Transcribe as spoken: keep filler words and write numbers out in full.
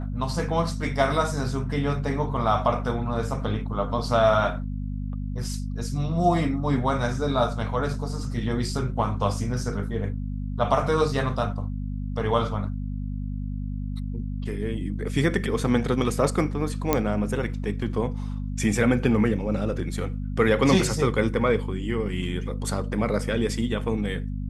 no sé cómo explicar la sensación que yo tengo con la parte uno de esta película. O sea, es, es muy, muy buena. Es de las mejores cosas que yo he visto en cuanto a cine se refiere. La parte dos ya no tanto, pero igual es buena. Que fíjate que, o sea, mientras me lo estabas contando así como de nada más del arquitecto y todo, sinceramente no me llamaba nada la atención. Pero ya cuando Sí, empezaste a sí. tocar el tema de judío y, ra- o sea, tema racial y así, ya fue donde